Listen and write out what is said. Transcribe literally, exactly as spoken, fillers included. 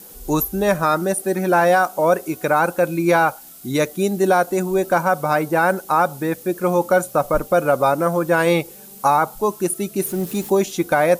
उसने हाँ में सिर हिलाया और इकरार कर लिया। यकीन दिलाते हुए कहा, भाईजान आप बेफिक्र होकर सफ़र पर रवाना हो जाएं। आपको किसी किस्म की कोई शिकायत